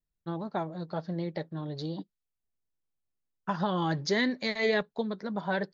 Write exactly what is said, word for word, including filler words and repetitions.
होगा का, काफी नई टेक्नोलॉजी है। हाँ जेन एआई आपको मतलब हर